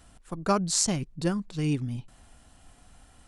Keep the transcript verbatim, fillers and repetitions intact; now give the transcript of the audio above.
For God's sake, don't leave me.